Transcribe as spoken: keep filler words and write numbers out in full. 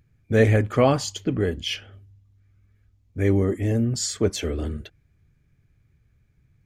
They had crossed the bridge. They were in Switzerland.